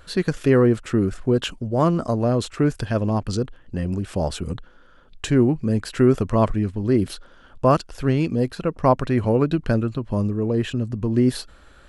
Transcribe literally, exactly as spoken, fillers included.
seek a theory of truth which, one, allows truth to have an opposite, namely falsehood, two, makes truth a property of beliefs, but three, makes it a property wholly dependent upon the relation of the beliefs